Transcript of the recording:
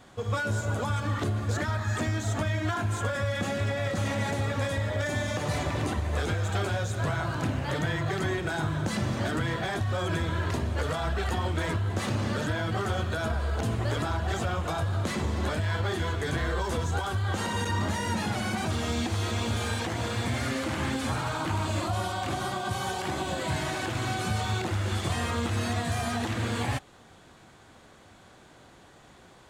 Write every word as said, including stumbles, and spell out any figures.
The first one's got to swing that sway, baby. And Mister Les Brown, you're making me now. Henry Anthony, you rock it for me. There's never a doubt, you knock yourself out whenever you can hear oh, this one.